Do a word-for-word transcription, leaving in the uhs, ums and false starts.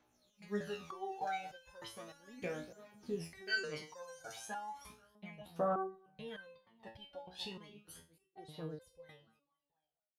You are the goal-oriented person and leader who's committed to growing herself and the firm and the people she leads, as she'll explain.